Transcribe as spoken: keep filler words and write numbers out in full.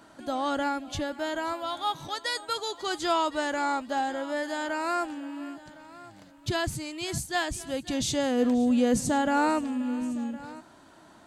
دارم که برم. آقا خودت بگو کجا برم، در به درم کسی نیست دست بکشه روی سرم.